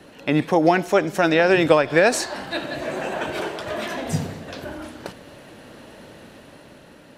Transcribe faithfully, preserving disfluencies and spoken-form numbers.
and you put one foot in front of the other and you go like this.